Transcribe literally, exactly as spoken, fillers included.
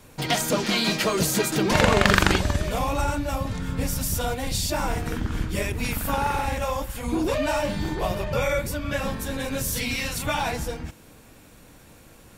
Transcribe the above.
S O E ecosystem, grow with me. And all I know is the sun is shining, yet we fight all through the night, while the bergs are melting and the sea is rising.